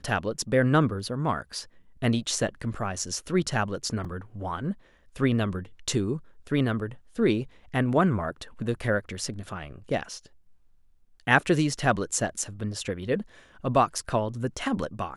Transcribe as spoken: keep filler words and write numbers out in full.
tablets bear numbers or marks, and each set comprises three tablets numbered one, three numbered two, three numbered three, and one marked with a character signifying guest. After these tablet sets have been distributed, a box called the tablet box